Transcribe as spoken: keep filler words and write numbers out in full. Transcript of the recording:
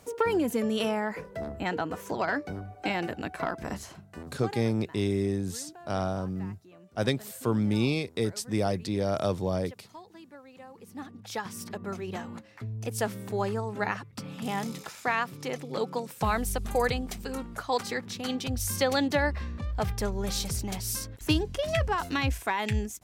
Spring is in the air, and on the floor, and in the carpet. Cooking is, um, I think for me, it's the idea of like... Chipotle burrito is not just a burrito. It's a foil-wrapped, handcrafted, local farm-supporting, food culture-changing cylinder of deliciousness. Thinking about my friends